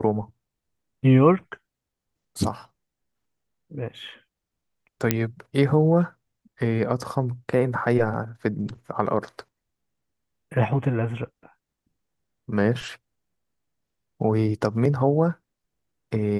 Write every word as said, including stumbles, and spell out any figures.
روما. نيويورك. صح. ماشي. طيب ايه هو إيه أضخم كائن حي ع- في على الأرض؟ الحوت الأزرق. ماشي. وطب مين هو